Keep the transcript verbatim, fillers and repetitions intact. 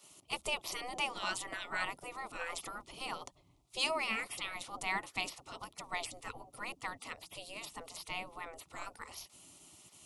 If the obscenity laws are not radically revised or repealed, few reactionaries will dare to face the public derision that will greet third attempts to use them to stay women's progress.